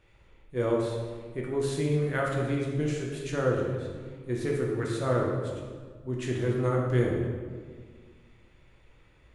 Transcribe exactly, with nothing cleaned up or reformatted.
Else, it will seem after these bishops' charges as if it were silenced, which it has not been.